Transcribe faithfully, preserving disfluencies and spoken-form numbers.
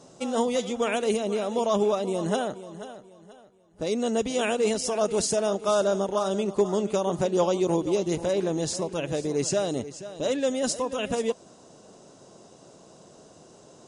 إنه يجب عليه أن يأمره وأن ينهاه، فإن النبي عليه الصلاة والسلام قال: من رأى منكم منكرا فليغيره بيده، فإن لم يستطع فبلسانه، فإن لم يستطع فبقلبه.